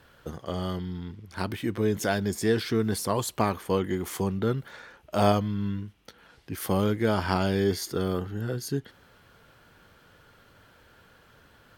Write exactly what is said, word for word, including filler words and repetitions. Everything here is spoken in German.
Ähm, habe ich übrigens eine sehr schöne South Park-Folge gefunden. Ähm, die Folge heißt, äh, wie heißt sie?